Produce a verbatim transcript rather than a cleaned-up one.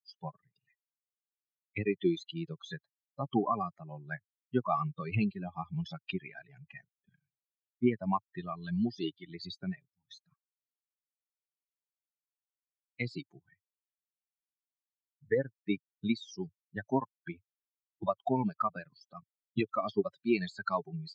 Sporrille. Erityiskiitokset Tatu Alatalolle, joka antoi henkilöhahmonsa kirjailijan käyttöön. Pieta Mattilalle musiikillisista neuvoista. Esipuhe. Bertti, Lissu ja Korppi ovat kolme kaverusta, jotka asuvat pienessä kaupungissa